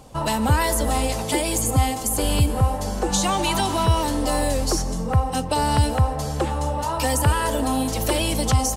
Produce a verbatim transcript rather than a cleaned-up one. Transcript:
We're miles away, a place that's never seen. Show me the wonders above, 'cause I don't need your favor, just